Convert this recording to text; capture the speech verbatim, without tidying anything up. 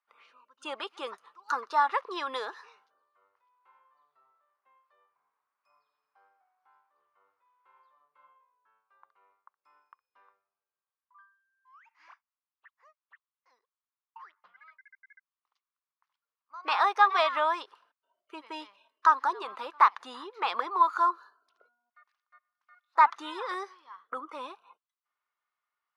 Chưa biết chừng còn cho rất nhiều nữa. Mẹ ơi, con về rồi. Phi Phi, con có nhìn thấy tạp chí mẹ mới mua không? Tạp chí ư? Đúng thế.